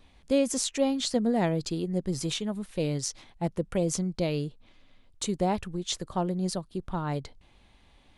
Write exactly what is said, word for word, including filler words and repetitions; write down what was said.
There is a strange similarity in the position of affairs at the present day to that which the colonies occupied.